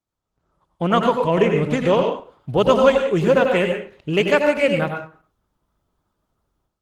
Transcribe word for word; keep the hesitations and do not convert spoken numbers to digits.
ᱚᱱᱟ ᱠᱚ ᱠᱟᱹᱣᱰᱤ ᱱᱚᱛᱷᱤ ᱫᱚ ᱵᱚᱫᱚᱦᱚᱭ ᱩᱭᱦᱟᱹᱨ ᱟᱛᱮᱫ ᱞᱮᱠᱟᱛᱮᱜᱮ